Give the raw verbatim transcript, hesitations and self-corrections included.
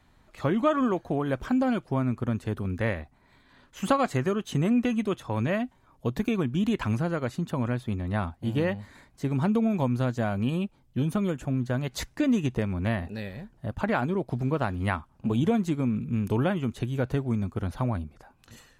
결과를 놓고 원래 판단을 구하는 그런 제도인데 수사가 제대로 진행되기도 전에 어떻게 이걸 미리 당사자가 신청을 할 수 있느냐. 이게 음. 지금 한동훈 검사장이 윤석열 총장의 측근이기 때문에 네. 팔이 안으로 굽은 것 아니냐. 뭐 이런 지금 논란이 좀 제기가 되고 있는 그런 상황입니다.